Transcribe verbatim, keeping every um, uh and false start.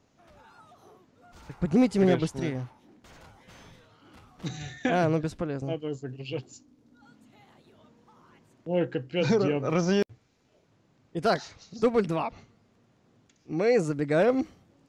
Так поднимите меня быстрее. А, ну бесполезно. Надо загружаться. Ой, капец, дьявол. Итак, дубль два. Мы забегаем